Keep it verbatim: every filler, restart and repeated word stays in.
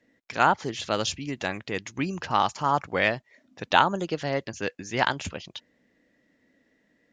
Grafisch war das Spiel dank der Dreamcast-Hardware für damalige Verhältnisse sehr ansprechend.